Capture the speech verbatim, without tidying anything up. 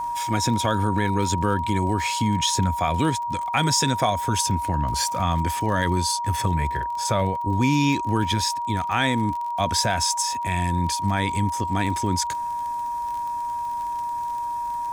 My cinematographer, Rand Rosenberg, you know, we're huge cinephiles. We're, I'm a cinephile first and foremost, um, before I was a filmmaker. So we were just, you know, I'm obsessed, and my influ- my influence